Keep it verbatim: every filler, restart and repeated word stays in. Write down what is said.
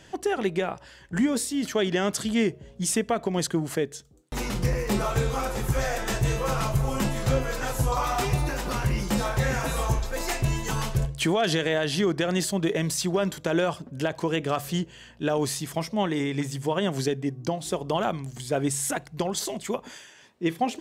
Les gars, lui aussi, tu vois, il est intrigué. Il sait pas comment est-ce que vous faites. Tu vois, j'ai réagi au dernier son de M C un tout à l'heure, de la chorégraphie. Là aussi, franchement, les, les Ivoiriens, vous êtes des danseurs dans l'âme. Vous avez ça dans le sang, tu vois. Et franchement,